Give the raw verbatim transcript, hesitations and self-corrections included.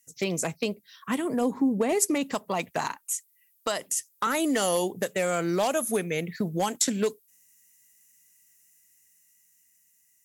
things. I think, I don't know who wears makeup like that, but I know that there are a lot of women who want to look